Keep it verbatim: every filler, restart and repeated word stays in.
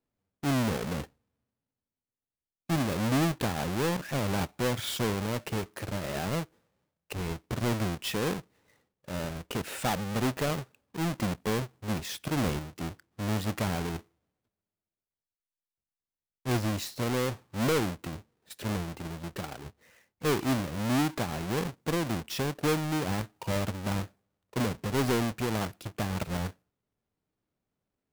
il nome. Il nintaio è la persona che crea, che produce, eh, che fabbrica un tipo di strumenti musicali. Esistono molti strumenti musicali e il nintaio produce quelli a corda, come per esempio la chitarra.